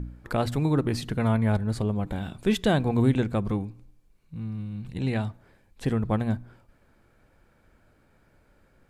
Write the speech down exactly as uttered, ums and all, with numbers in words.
Cost உங்கள் கூட பேசிகிட்டு இருக்கேன், நான் யாருன்னு சொல்ல மாட்டேன். ஃபிஷ் டேங்க் உங்கள் வீட்டில் இருக்கா ப்ரோ? இல்லையா? சரி ஒன்று பண்ணுங்கள்,